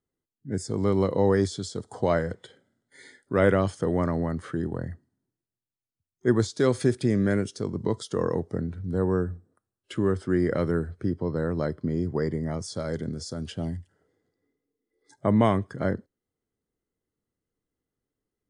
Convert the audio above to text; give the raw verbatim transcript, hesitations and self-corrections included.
It's a little oasis of quiet right off the one oh one freeway. It was still fifteen minutes till the bookstore opened. There were two or three other people there like me, waiting outside in the sunshine. A monk, I...